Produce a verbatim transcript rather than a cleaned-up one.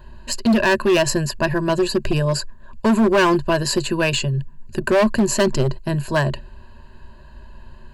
Forced into acquiescence by her mother's appeals, overwhelmed by the situation, the girl consented and fled.